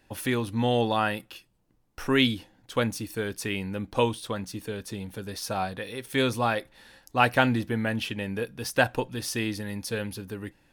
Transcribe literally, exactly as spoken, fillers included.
feels more like pre twenty thirteen than post twenty thirteen for this side. It feels like, like Andy's been mentioning, that the step up this season in terms of the re-